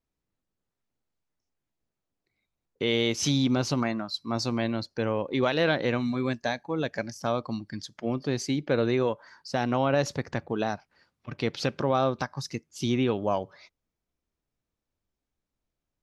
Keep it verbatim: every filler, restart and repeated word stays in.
Eh, sí, más o menos, más o menos, pero igual era, era un muy buen taco, la carne estaba como que en su punto y sí, pero digo, o sea, no era espectacular, porque pues he probado tacos que sí digo, wow.